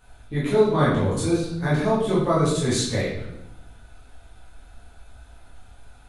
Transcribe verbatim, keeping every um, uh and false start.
You killed my daughters and helped your brothers to escape.